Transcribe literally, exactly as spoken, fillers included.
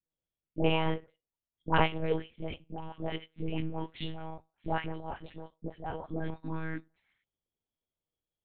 And I really think that it's the emotional, psychological, developmental harm